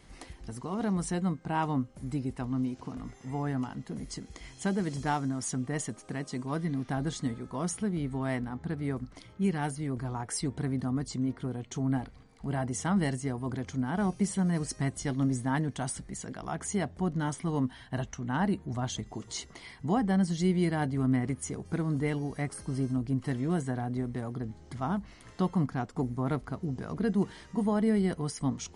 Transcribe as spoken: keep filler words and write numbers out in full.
Razgovaramo s jednom pravom digitalnom ikonom, Vojom Antunićem. Sada već davne osamdeset treće godine u tadašnjoj Jugoslaviji Voja je napravio i razvio Galaksiju, prvi domaći mikroračunar. U radi sam verzija ovog računara opisana je u specijalnom izdanju časopisa Galaksija pod naslovom Računari u vašoj kući. Voja danas živi i radi u Americi, u prvom delu ekskluzivnog intervjua za Radio Beograd dva, tokom kratkog boravka u Beogradu, govorio je o svom školovanju,